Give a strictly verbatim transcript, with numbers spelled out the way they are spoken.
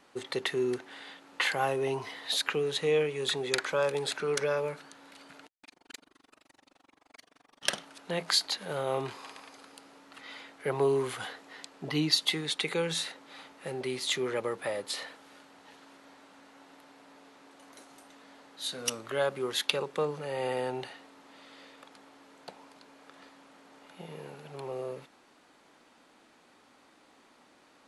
with the two driving screws here using your driving screwdriver. Next, um, remove these two stickers and these two rubber pads. So grab your scalpel and yeah, remove